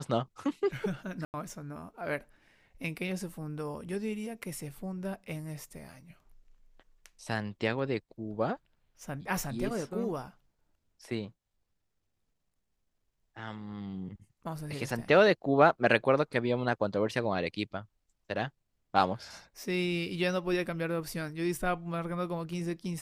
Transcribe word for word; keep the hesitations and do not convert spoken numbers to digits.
¿no? No, eso no. A ver, ¿en qué año se fundó? Yo diría que se funda en este año. Santiago de Cuba. San- Ah, ¿Y Santiago de eso? Cuba. Sí. Am, Vamos a es decir que este año. Santiago de Cuba, me recuerdo que había una controversia con Arequipa. ¿Será? Vamos. Sí, y yo no podía cambiar de opción. Yo estaba marcando como quince quince.